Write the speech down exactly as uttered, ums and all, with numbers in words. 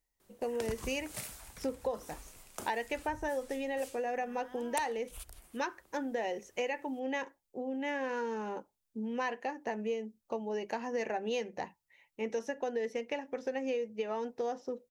como decir, sus cosas. Ahora, ¿qué pasa? ¿De dónde viene la palabra Macundales? Mac and Dells era como una, una marca también como de cajas de herramientas. Entonces, cuando decían que las personas lle- llevaban todas sus